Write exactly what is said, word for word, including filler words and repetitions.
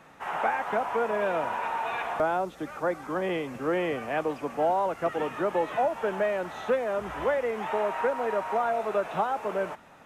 Back up and in. Bounds to Craig Green. Green handles the ball, a couple of dribbles. Open man Sims waiting for Finley to fly over the top, and then